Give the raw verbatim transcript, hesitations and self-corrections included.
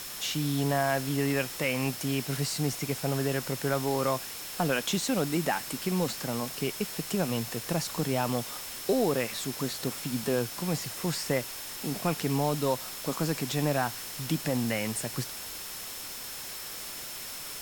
Cina, video divertenti, professionisti che fanno vedere il proprio lavoro. Allora, ci sono dei dati che mostrano che effettivamente trascorriamo ore su questo feed, come se fosse in qualche modo qualcosa che genera dipendenza. Questo